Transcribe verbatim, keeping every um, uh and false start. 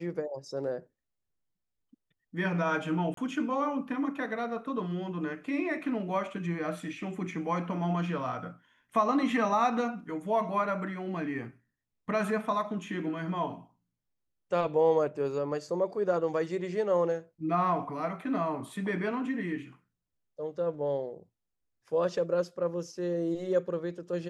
diversa, né? Verdade, irmão. Futebol é um tema que agrada a todo mundo, né? Quem é que não gosta de assistir um futebol e tomar uma gelada? Falando em gelada, eu vou agora abrir uma ali. Prazer falar contigo, meu irmão. Tá bom, Matheus, ah, mas toma cuidado, não vai dirigir não, né? Não, claro que não. Se beber, não dirija. Então tá bom. Forte abraço pra você aí e aproveita a tua